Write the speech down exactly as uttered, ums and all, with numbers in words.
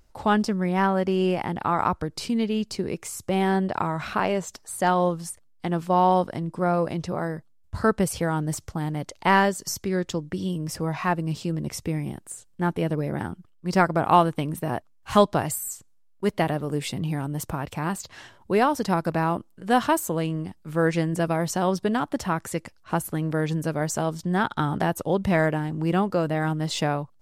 quantum reality and our opportunity to expand our highest selves and evolve and grow into our purpose here on this planet as spiritual beings who are having a human experience, not the other way around. We talk about all the things that help us with that evolution here on this podcast. We also talk about the hustling versions of ourselves, but not the toxic hustling versions of ourselves. Nuh-uh, that's old paradigm. We don't go there on this show.